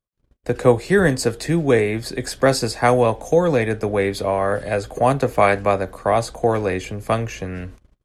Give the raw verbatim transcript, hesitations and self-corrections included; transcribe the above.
The coherence of two waves expresses how well correlated the waves are as quantified by the cross-correlation function.